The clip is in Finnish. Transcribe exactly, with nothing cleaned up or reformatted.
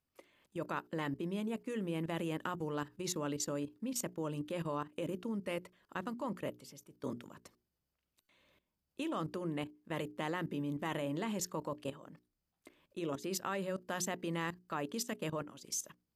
joka lämpimien ja kylmien värien avulla visualisoi, missä puolin kehoa eri tunteet aivan konkreettisesti tuntuvat. Ilon tunne värittää lämpimin värein lähes koko kehon. Ilo siis aiheuttaa säpinää kaikissa kehon osissa.